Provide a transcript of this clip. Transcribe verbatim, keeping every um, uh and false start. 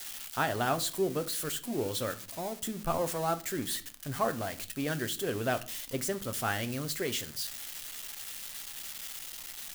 I allow schoolbooks for schools are all too powerful abstruse and hard-like to be understood without exemplifying illustrations.